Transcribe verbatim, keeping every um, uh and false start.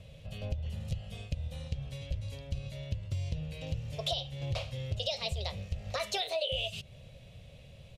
오케이, 드디어 다 했습니다. 바스티온 살리기.